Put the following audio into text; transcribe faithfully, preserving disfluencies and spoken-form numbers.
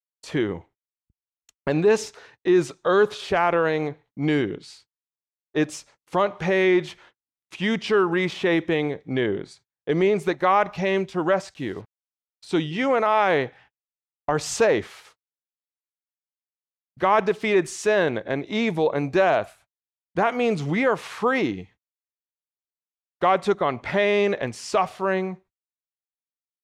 two. And this is earth-shattering news. It's front page, future-reshaping news. It means that God came to rescue. So you and I are safe. God defeated sin and evil and death. That means we are free. God took on pain and suffering.